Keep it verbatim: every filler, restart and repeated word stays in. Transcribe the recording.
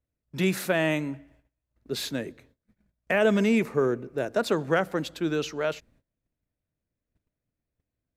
defang the snake. Adam and Eve heard that. That's a reference to this rest.